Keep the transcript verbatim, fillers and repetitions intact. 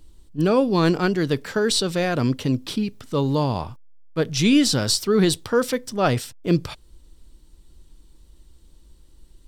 No one under the curse of Adam can keep the law, but Jesus, through his perfect life, imparted